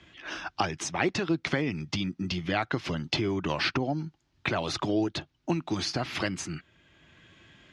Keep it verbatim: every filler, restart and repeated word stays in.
Als weitere Quellen dienten die Werke von Theodor Storm, Klaus Groth und Gustav Frenssen.